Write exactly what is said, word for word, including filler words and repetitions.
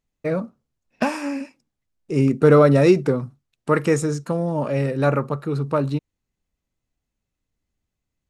Creo. Y, pero bañadito, porque esa es como eh, la ropa que uso para el gym.